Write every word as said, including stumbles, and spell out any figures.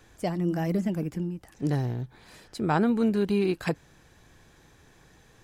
않은가 이런 생각이 듭니다. 네, 지금 많은 분들이 가